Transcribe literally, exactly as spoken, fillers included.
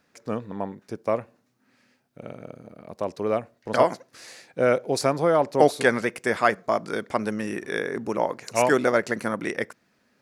nu när man tittar. Att Altor är där på något ja. sätt. Och sen har ju Altor också... Och en riktigt hypad pandemibolag. Ja. Skulle verkligen kunna bli... Ex-